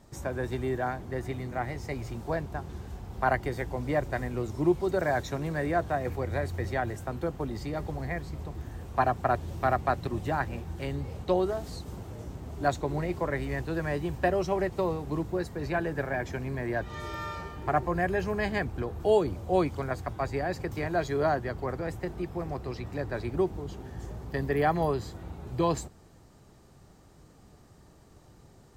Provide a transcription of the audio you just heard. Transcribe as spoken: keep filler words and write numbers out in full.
Estas de, cilindra, de cilindraje seiscientos cincuenta para que se conviertan en los grupos de reacción inmediata de fuerzas especiales, tanto de policía como ejército, para, para, para patrullaje en todas las comunas y corregimientos de Medellín, pero sobre todo grupos especiales de reacción inmediata. Para ponerles un ejemplo, hoy, hoy con las capacidades que tiene la ciudad, de acuerdo a este tipo de motocicletas y grupos, tendríamos dos